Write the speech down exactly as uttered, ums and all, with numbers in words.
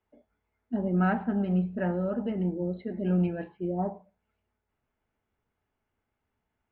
Además, administrador de negocios de la universidad.